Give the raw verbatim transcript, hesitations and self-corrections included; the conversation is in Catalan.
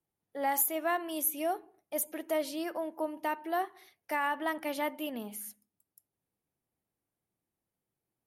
La seva missió és protegir un comptable que ha blanquejat diners.